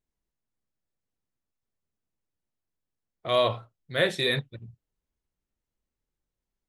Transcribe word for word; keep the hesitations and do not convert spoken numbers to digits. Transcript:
اه ماشي انت.